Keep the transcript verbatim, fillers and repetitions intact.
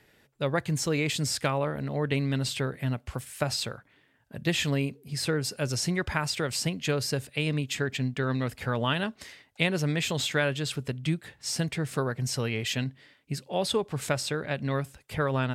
a reconciliation scholar, an ordained minister, and a professor. Additionally, he serves as a senior pastor of Saint Joseph A M E Church in Durham, North Carolina, and as a missional strategist with the Duke Center for Reconciliation. He's also a professor at North Carolina